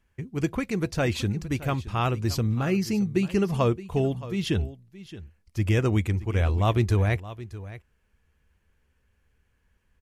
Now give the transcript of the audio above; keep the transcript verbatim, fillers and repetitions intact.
with a quick invitation to become part of this amazing beacon of hope called Vision. Together we can put our love into act